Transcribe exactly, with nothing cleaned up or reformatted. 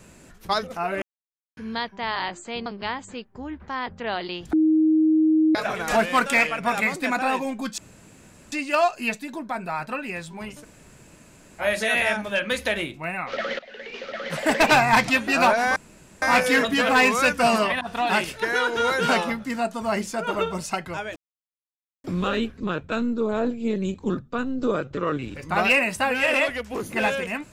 Falta. A ver. Mata a gas y culpa a Trolli. Pues porque, porque estoy matado con un cuchillo y estoy culpando a Trolli. Es muy... A ver, ese es Model Mystery. Bueno. Aquí empieza. Aquí empieza a irse todo. Aquí, aquí empieza todo a irse a tomar por saco. A ver. Mike matando a alguien y culpando a Trolli. Está bien, está bien, eh. Que la tenemos.